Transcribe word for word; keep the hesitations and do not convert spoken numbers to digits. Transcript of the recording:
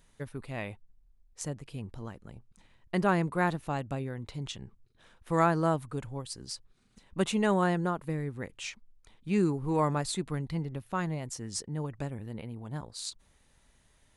Fouquet, said the king politely, and I am gratified by your intention, for I love good horses. But you know I am not very rich. You, who are my superintendent of finances, know it better than anyone else.